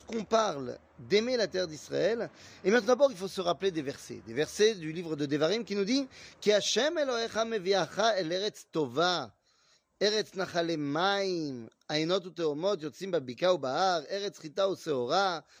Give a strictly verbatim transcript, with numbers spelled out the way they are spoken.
qu'on parle d'aimer la terre d'Israël, et maintenant d'abord il faut se rappeler des versets, des versets du livre de Devarim qui nous dit Ki Hashem Elohecha meviacha el eretz tova, eretz nachale maim, ainot uteomot yotzim babika ubahar, eretz chita useora,